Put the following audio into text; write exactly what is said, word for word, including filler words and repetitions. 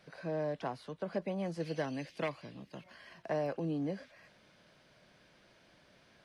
Trochę czasu, trochę pieniędzy wydanych, trochę, no to e, unijnych.